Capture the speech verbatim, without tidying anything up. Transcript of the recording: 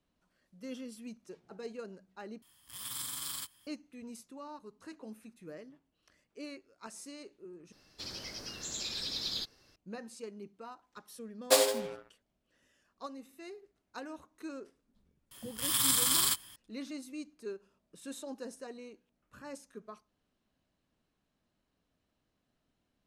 des jésuites à Bayonne à l'époque est une histoire très conflictuelle et assez, euh, même si elle n'est pas absolument unique. En effet, alors que progressivement les jésuites se sont installés presque partout